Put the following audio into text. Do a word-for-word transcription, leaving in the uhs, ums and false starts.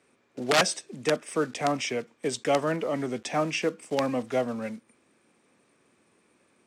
West Deptford Township is governed under the Township form of government.